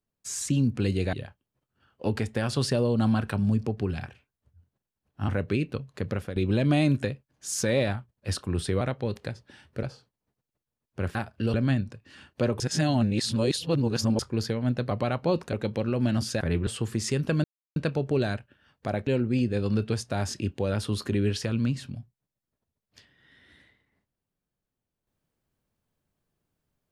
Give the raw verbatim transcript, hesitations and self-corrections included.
simple llegar allá o que esté asociado a una marca muy popular. Ah, repito, que preferiblemente sea exclusiva para podcast, pero preferiblemente, pero que sea no exclusivamente para, para podcast, que por lo menos sea suficientemente popular para que olvide dónde tú estás y pueda suscribirse al mismo.